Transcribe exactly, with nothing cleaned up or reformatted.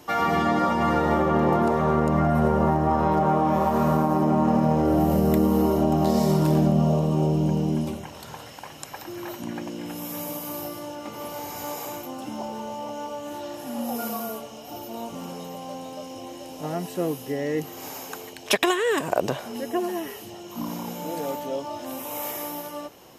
I'm so gay. Chocolate! Chocolate!